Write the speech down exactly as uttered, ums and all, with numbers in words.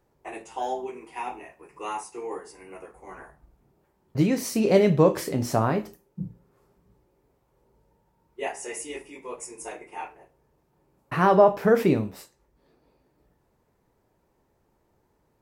and a tall wooden cabinet with glass doors in another corner. Do you see any books inside? Yes, I see a few books inside the cabinet. How about perfumes?